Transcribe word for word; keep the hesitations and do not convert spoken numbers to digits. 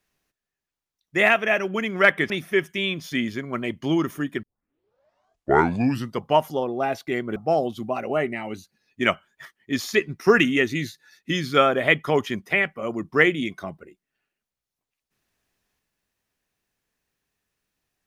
They haven't had a winning record twenty fifteen season when they blew the freaking by losing to Buffalo the last game of the Bulls, who, by the way, now is, you know, is sitting pretty as he's he's uh, the head coach in Tampa with Brady and company.